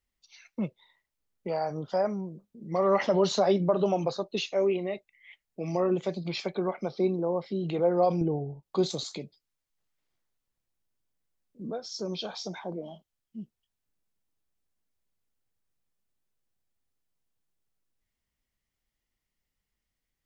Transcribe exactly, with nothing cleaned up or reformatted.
يعني فاهم، مره رحنا بورسعيد برضو ما انبسطتش قوي هناك. والمره اللي فاتت مش فاكر رحنا فين، اللي هو فيه جبال رمل وقصص كده. بس مش احسن حاجه يعني.